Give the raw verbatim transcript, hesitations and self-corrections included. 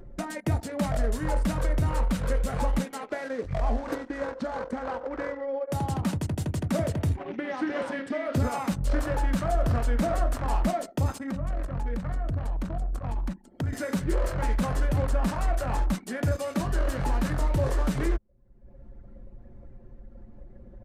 I got it one day, real stamina. Get back up in the belly. I who need the job, tell her who they roll on. Hey, me and this in murder. She did the murder, the murder. Hey, party rider, the murder. Fucker. Please excuse me, cause it was a harder. You never know the reason, you know what I'm